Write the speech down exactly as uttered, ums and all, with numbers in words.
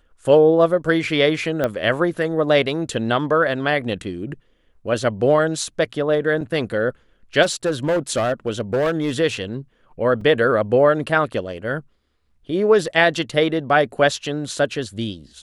full of appreciation of everything relating to number and magnitude, was a born speculator and thinker, just as Mozart was a born musician, or Bidder a born calculator. He was agitated by questions such as these.